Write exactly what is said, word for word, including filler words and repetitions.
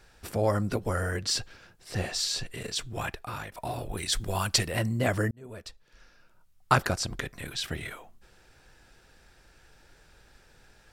formed the words, "This is what I've always wanted and never knew it." I've got some good news for you.